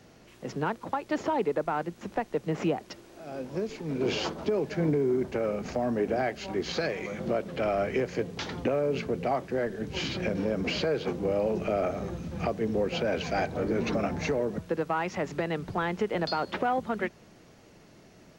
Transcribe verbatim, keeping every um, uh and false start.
is not quite decided about its effectiveness yet. Uh, this one is still too new to, for me to actually say, but uh, if it does what Doctor Eggers and them says it will, uh, I'll be more satisfied with this one, I'm sure. The device has been implanted in about twelve hundred